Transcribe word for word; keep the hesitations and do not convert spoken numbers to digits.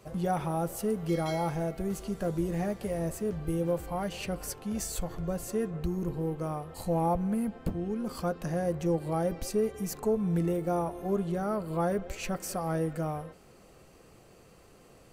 या हाथ से गिराया है, तो इसकी तबीर है कि ऐसे बेवफा शख्स की सोहबत से दूर होगा। ख्वाब में फूल खत है जो गायब से इसको मिलेगा और या गायब शख्स आएगा।